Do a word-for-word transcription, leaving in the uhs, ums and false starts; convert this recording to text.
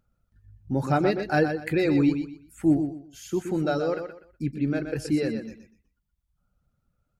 Mohamed Al-Krewi fu su fundador y primer presidente.